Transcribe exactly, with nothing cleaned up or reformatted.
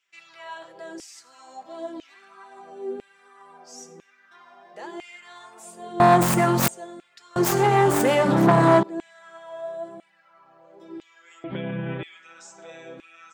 Na sua luz, da herança seus santos reservados, do império das trevas.